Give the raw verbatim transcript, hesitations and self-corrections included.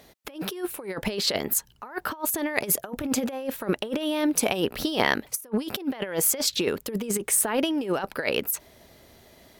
Thank you for your patience. Our call center is open today from eight a.m. to eight p.m. so we can better assist you through these exciting new upgrades.